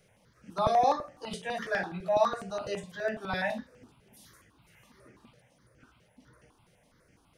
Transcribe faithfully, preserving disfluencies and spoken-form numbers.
the straight line, because the straight line